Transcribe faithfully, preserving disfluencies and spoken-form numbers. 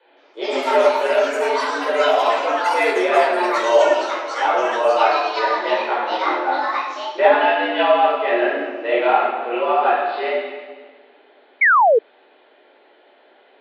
내 하나님 여호와께는 내가 그와 같이